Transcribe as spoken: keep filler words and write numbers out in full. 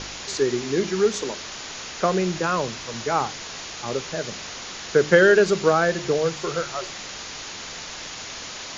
city, New Jerusalem, coming down from God out of heaven, prepared as a bride adorned for her husband.